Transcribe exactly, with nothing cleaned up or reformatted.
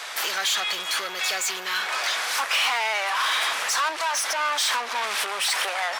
ihrer Shoppingtour mit Jasina. Okay, Zahnpasta, Shampoo und Duschgel.